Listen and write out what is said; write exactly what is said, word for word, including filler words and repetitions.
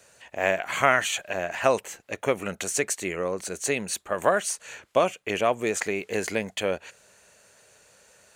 uh, heart uh, health equivalent to sixty-year-olds. It seems perverse, but it obviously is linked to